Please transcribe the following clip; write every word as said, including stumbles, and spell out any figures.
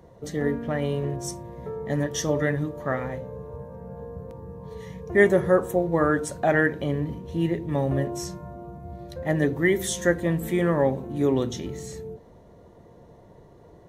military planes, and the children who cry. Hear the hurtful words uttered in heated moments, and the grief-stricken funeral eulogies.